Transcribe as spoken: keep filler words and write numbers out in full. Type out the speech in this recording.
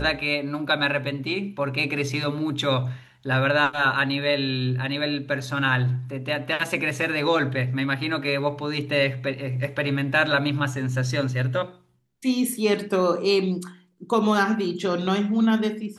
verdad que nunca me arrepentí porque he crecido mucho, la verdad, a nivel, a nivel personal. Te, te, te hace crecer de golpe. Me imagino que vos pudiste exper- experimentar la misma sensación, ¿cierto? Sí, cierto. Em, como has dicho, no es una decisión